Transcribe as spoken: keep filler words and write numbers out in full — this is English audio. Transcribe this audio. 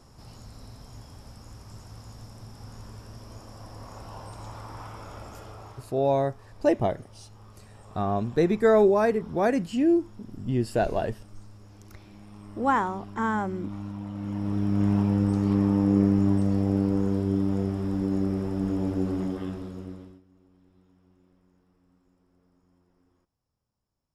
For play partners. Um, baby girl, why did why did you use FetLife? Well, um...